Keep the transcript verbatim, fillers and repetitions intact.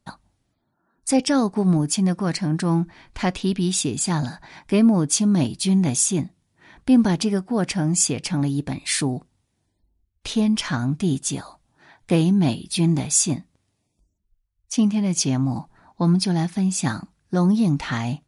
在照顾母亲的过程中，他提笔写下了给母亲美君的信，并把这个过程写成了一本书。天长地久，给美君的信。今天的节目，我们就来分享龙应台